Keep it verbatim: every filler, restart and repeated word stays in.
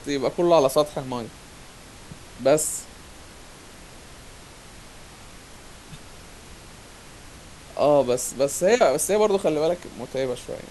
يبقى كله على سطح المية بس. اه بس بس هي بس هي برضه خلي بالك متعبة شوية.